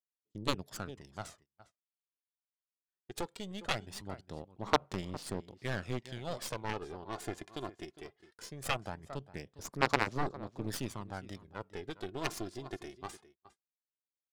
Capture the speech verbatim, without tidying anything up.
で残されています。直近にかいで絞ると はってんいち 勝とやや平均を下回るような成績となっていて、新三段にとって少なからず苦しい三段リーグになっているというのが数字に出ています。